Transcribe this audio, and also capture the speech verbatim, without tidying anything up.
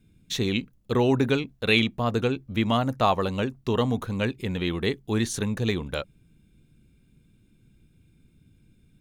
ഷയിൽ റോഡുകൾ, റെയിൽപ്പാതകൾ, വിമാനത്താവളങ്ങൾ, തുറമുഖങ്ങൾ എന്നിവയുടെ ഒരു ശൃംഖലയുണ്ട്.